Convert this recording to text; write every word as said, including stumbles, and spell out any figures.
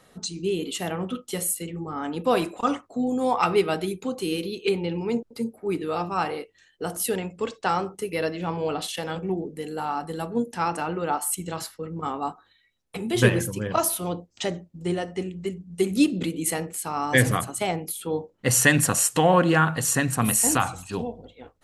veri, cioè erano tutti esseri umani. Poi qualcuno aveva dei poteri e nel momento in cui doveva fare l'azione importante, che era diciamo la scena clou della, della puntata, allora si trasformava. E invece Vero, questi qua vero. sono cioè, della- del- del- degli ibridi senza, senza Esatto. senso E senza storia e senza e senza messaggio. storia.